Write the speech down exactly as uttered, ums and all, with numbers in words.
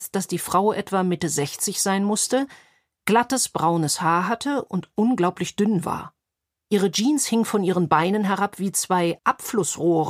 dass die Frau etwa Mitte sechzig sein musste, glattes braunes Haar hatte und unglaublich dünn war. Ihre Jeans hing von ihren Beinen herab wie zwei Abflussrohre